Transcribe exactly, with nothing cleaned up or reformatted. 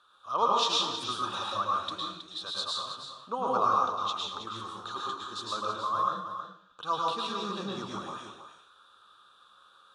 I won't shoot you through the head like you did, he said softly. Nor will I bleach your beautiful coat with this load of mine, but I'll kill you in a new way.